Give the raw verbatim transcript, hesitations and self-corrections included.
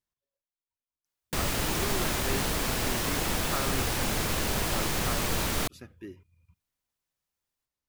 Trosebu.